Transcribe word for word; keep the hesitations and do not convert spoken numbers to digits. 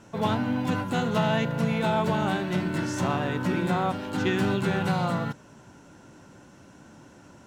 One with the light, we are one inside, we are children of